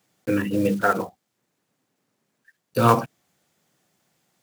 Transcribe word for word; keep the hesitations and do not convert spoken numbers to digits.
Non hai in metà no. Cho